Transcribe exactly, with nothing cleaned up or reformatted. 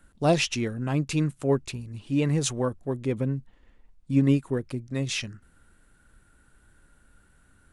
Last year, nineteen fourteen, he and his work were given unique recognition.